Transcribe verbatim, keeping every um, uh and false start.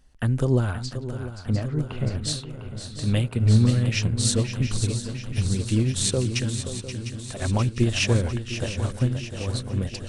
And the last, in every case, to make enumeration so complete and reviews so general that I might be assured that nothing was omitted.